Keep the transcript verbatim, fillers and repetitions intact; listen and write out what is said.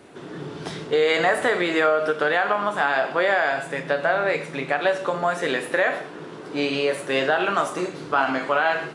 En este video tutorial vamos a, voy a este, tratar de explicarles cómo es el Stref y este, darle unos tips para mejorar